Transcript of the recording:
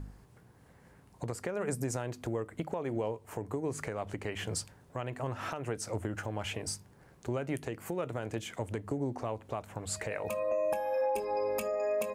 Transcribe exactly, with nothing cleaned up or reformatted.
Autoscaler is designed to work equally well for Google Scale applications running on hundreds of virtual machines, to let you take full advantage of the Google Cloud Platform scale.